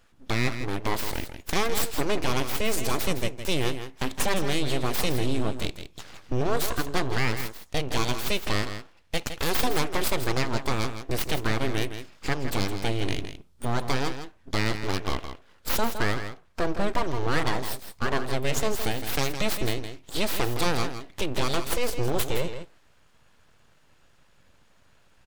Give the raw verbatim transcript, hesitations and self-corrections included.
Dark matter से। Friends, हमें galaxies जैसे दिखती हैं, एक्चुअल में ये वैसे नहीं होती। मोस्ट ऑफ द मास एक गैलेक्सी का एक ऐसा मैटर से बना होता है जिसके बारे में हम जानते ही नहीं, होता है डार्क मैटर। सो फार कंप्यूटर मॉडल्स और ऑब्जर्वेशन से साइंटिस्ट ने ये समझा है कि गैलेक्सीज मोस्टली